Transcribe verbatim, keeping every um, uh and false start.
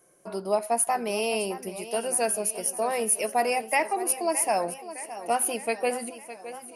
do do afastamento, de todas essas questões, eu parei até com a musculação. Então, assim, foi coisa de